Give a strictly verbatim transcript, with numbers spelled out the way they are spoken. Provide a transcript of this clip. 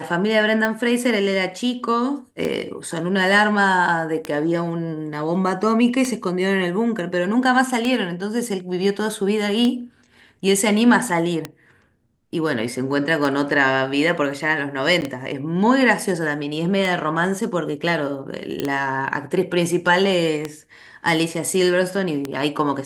familia de Brendan Fraser, él era chico, eh, usó una alarma de que había una bomba atómica y se escondieron en el búnker, pero nunca más salieron, entonces él vivió toda su vida ahí y él se anima a salir. Y bueno, y se encuentra con otra vida porque ya eran los noventa. Es muy graciosa también y es media de romance porque, claro, la actriz principal es Alicia Silverstone y ahí como que